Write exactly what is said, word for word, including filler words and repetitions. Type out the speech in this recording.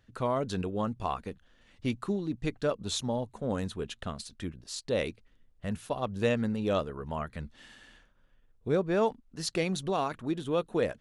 cards into one pocket, he coolly picked up the small coins which constituted the stake and fobbed them in the other, remarking, "Well, Bill, this game's blocked. We'd as well quit."